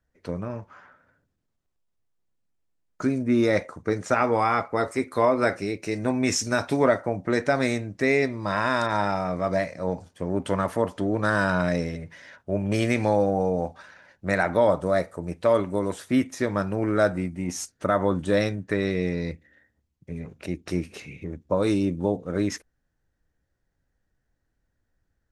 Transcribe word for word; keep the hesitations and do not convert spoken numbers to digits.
no? Quindi ecco, pensavo a qualche cosa che, che non mi snatura completamente, ma vabbè, ho, ho avuto una fortuna e un minimo me la godo, ecco, mi tolgo lo sfizio, ma nulla di, di stravolgente eh, che, che- che poi boh, rischia